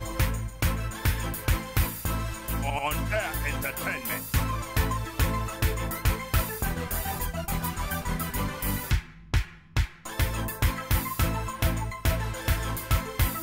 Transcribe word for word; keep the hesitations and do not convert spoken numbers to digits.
On Air Entertainment.